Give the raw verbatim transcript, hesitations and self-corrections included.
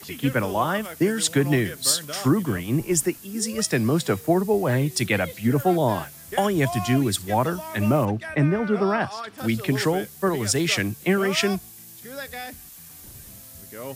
To keep it alive, there's good news. TruGreen is the easiest and most affordable way to get a beautiful lawn. All you have to do is water and mow, and they'll do the rest. Weed control, fertilization, aeration. Screw that guy.